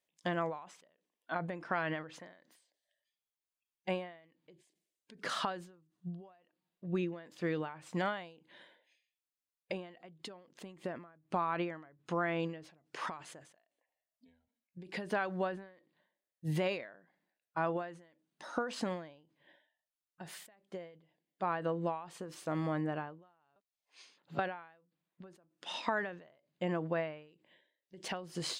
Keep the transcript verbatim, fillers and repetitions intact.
and I lost it. I've been crying ever since. And it's because of what we went through last night. And I don't think that my body or my brain knows how to process it. Yeah. Because I wasn't there. I wasn't personally affected by the loss of someone that I love. But I was a part of it in a way that tells the